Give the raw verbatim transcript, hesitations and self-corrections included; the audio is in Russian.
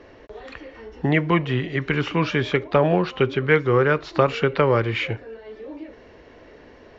Не буди и прислушайся к тому, что тебе говорят старшие товарищи.